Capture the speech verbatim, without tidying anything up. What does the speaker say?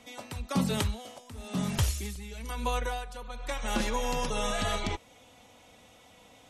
Nunca se mudan. Y si hoy me emborracho, pues que me ayuden.